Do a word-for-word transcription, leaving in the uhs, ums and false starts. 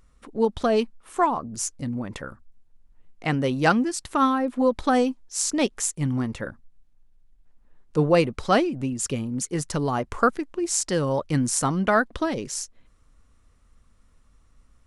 will play frogs in winter, and the youngest five will play snakes in winter. The way to play these games is to lie perfectly still in some dark place